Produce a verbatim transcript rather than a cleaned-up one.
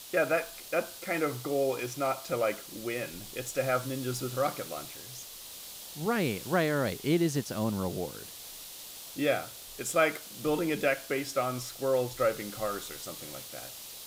Yeah, that that kind of goal is not to, like, win. It's to have ninjas with rocket launchers. Right, right, right. It is its own reward. Yeah. It's like building a deck based on squirrels driving cars or something like that.